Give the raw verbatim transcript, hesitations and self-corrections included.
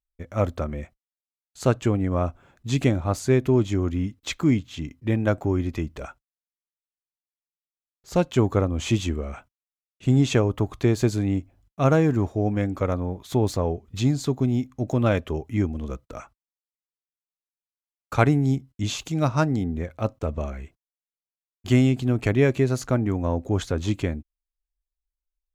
あるため、薩長には事件発生当時より逐一連絡を入れていた。薩長からの指示は、被疑者を特定せずにあらゆる方面からの捜査を迅速に行えというものだった。仮に一色が犯人であった場合、現役のキャリア警察官僚が起こした事件